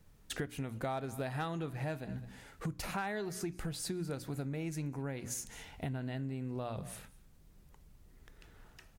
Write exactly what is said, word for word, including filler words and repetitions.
description of God as the hound of heaven who tirelessly pursues us with amazing grace and unending love.